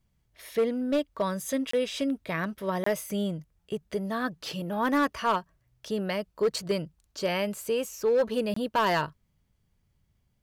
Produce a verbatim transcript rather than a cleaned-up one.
Film में concentration camp वाला scene इतना घिनौना था कि मैं कुछ दिन चैन से सो भी नहीं पाया।